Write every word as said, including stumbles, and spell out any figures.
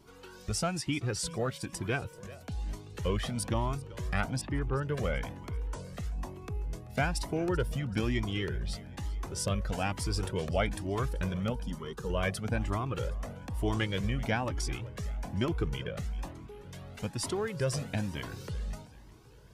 The sun's heat has scorched it to death. Oceans gone, atmosphere burned away. Fast forward a few billion years. The sun collapses into a white dwarf and the Milky Way collides with Andromeda, forming a new galaxy, Milkomeda. But the story doesn't end there.